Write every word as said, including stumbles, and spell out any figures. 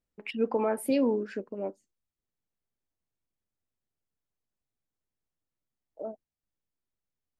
Tu veux commencer ou je commence? Ouais.